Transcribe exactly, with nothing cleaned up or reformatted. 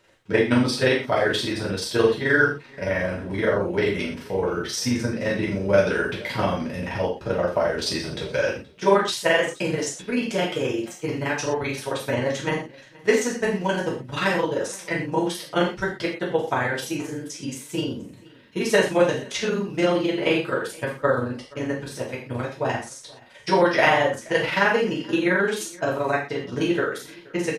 Make no mistake, fire season is still here, and we are waiting for season-ending weather to come and help put our fire season to bed. George says in his three decades in natural resource management, this has been one of the wildest and most unpredictable fire seasons he's seen. He says more than two million acres have burned in the Pacific Northwest. George adds that having the ears of elected leaders is a